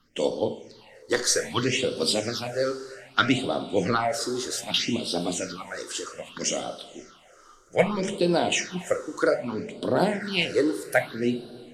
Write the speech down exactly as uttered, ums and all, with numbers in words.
toho, jak jsem odešel od zavazadel, abych vám ohlásil, že s našima zavazadlama je všechno v pořádku. On mohl ten náš kufr ukradnout právě jen v takovej